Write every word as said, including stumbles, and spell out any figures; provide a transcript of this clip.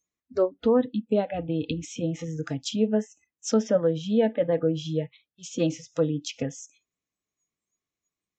doutor e P H D em Ciências Educativas, Sociologia, Pedagogia e Ciências Políticas.